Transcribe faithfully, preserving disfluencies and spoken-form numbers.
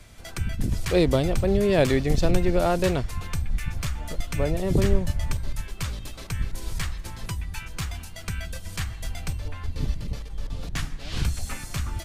Eh, banyak penyu ya, di ujung sana juga ada nah. Banyaknya penyu.